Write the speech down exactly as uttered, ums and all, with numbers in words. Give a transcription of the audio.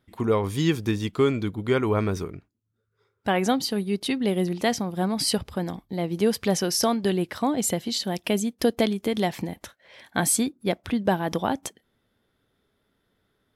couleurs vives des icônes de Google ou Amazon. Par exemple, sur YouTube, les résultats sont vraiment surprenants. La vidéo se place au centre de l'écran et s'affiche sur la quasi-totalité de la fenêtre. Ainsi, il n'y a plus de barre à droite.